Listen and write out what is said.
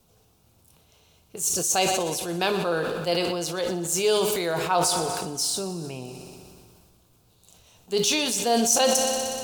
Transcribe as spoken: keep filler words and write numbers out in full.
His disciples remembered that it was written, "Zeal for your house will consume me." The Jews then said